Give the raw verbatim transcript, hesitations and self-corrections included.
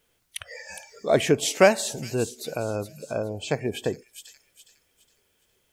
I should stress that uh, uh, Secretary of State